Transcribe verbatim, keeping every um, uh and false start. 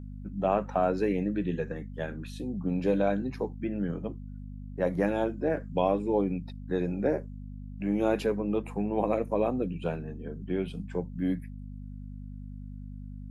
Daha taze yeni biriyle denk gelmişsin. Güncel halini çok bilmiyordum. Ya genelde bazı oyun tiplerinde dünya çapında turnuvalar falan da düzenleniyor biliyorsun. Çok büyük